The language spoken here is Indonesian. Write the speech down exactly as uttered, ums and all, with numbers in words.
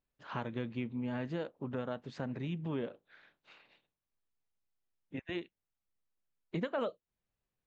Harga gamenya aja udah ratusan ribu ya. Itu itu kalau